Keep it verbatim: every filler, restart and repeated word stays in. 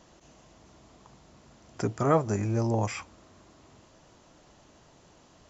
ты правда или ложь